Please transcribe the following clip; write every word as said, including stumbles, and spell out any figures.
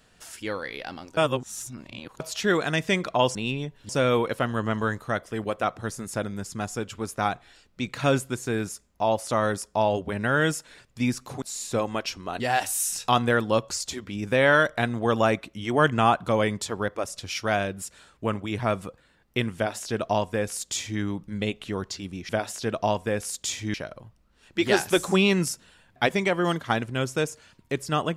fury among the, oh, the Snee. That's true. And I think also, so if I'm remembering correctly, what that person said in this message was that because this is all stars, all winners, these queens so much money yes. on their looks to be there. And we're like, you are not going to rip us to shreds when we have invested all this to make your T V show. Invested all this to show. Because yes. the queens, I think everyone kind of knows this. It's not like